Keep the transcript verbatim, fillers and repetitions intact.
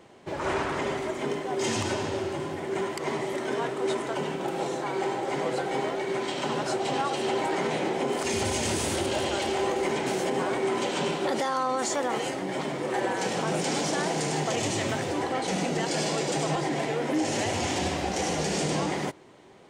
הדעה שלך. ברגע שהם לחצו כבר שופטים ביחד רואים את הפרות,